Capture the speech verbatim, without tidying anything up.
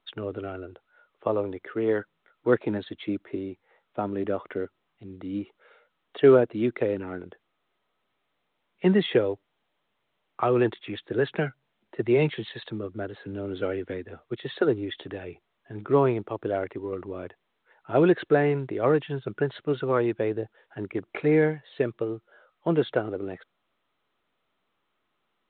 Northern Ireland, following a career working as a G P, family doctor in the throughout the U K and Ireland. In this show, I will introduce the listener to the ancient system of medicine known as Ayurveda, which is still in use today and growing in popularity worldwide. I will explain the origins and principles of Ayurveda and give clear, simple, understandable explanations.